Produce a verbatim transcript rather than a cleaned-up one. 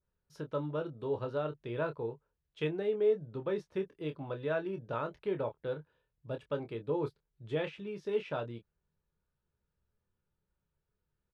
सितंबर दो हजार तेरह को चेन्नई में दुबई स्थित एक मलयाली दाँत के डॉक्टर, बचपन के दोस्त जैशली से शादी